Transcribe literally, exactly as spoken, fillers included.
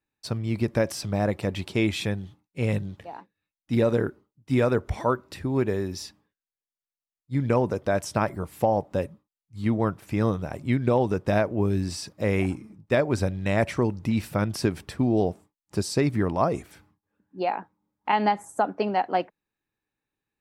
some you get that somatic education, and yeah. the other the other part to it is, you know that that's not your fault that you weren't feeling that. You know that that was a yeah. that was a natural defensive tool to save your life. Yeah, and that's something that like